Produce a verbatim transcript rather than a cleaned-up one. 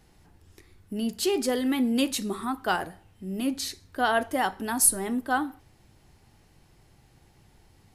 नीचे जल में निज महाकार, निज का अर्थ है अपना स्वयं का,